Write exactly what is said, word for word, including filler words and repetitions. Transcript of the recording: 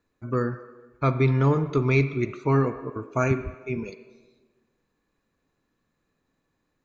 however, have been known to mate with four or five females.